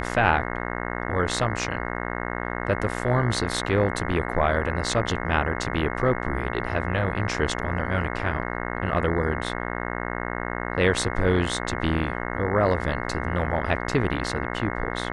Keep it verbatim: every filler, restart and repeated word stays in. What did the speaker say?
fact or assumption that the forms of skill to be acquired and the subject matter to be appropriated have no interest on their own account. In other words, they are supposed to be irrelevant to the normal activities of the pupils.